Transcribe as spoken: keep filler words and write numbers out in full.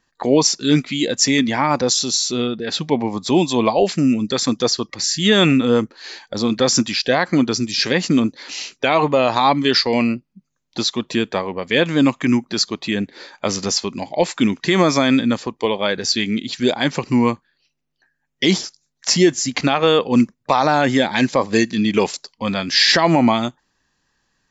groß irgendwie erzählen, ja, das ist, äh, der Super Bowl wird so und so laufen und das und das wird passieren, äh, also und das sind die Stärken und das sind die Schwächen und darüber haben wir schon diskutiert, darüber werden wir noch genug diskutieren, also das wird noch oft genug Thema sein in der Footballerei, deswegen, ich will einfach nur, ich ziehe jetzt die Knarre und baller hier einfach wild in die Luft und dann schauen wir mal,